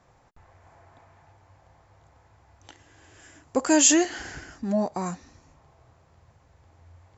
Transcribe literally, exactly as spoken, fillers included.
покажи моа